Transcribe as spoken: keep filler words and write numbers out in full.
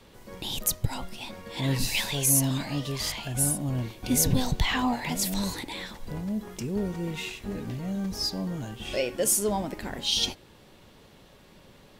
Nate's broken, and I'm really sorry, I just, guys. I don't want to His willpower has fallen out. I don't want to deal with this shit, man, so much. Wait, this is the one with the car. Shit.